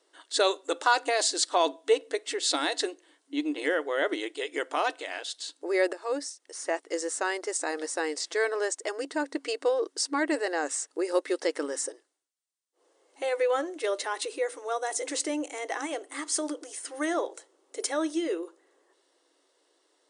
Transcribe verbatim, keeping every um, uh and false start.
So the podcast is called Big Picture Science, and you can hear it wherever you get your podcasts. We are the hosts. Seth is a scientist. I'm a science journalist, and we talk to people smarter than us. We hope you'll take a listen. Hey everyone, Jill Chacha here from Well That's Interesting, and I am absolutely thrilled to tell you